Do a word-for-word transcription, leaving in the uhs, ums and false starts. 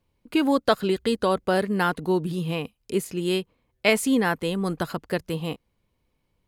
کہ وہ تخلیقی طور پر نعت گو بھی ہیں اس لیے ایسی نعتیں منتخب کرتے ہیں ۔